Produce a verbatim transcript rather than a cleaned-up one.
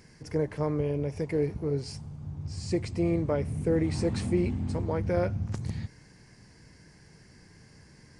It's going to come in, I think it was sixteen by thirty-six feet, something like that.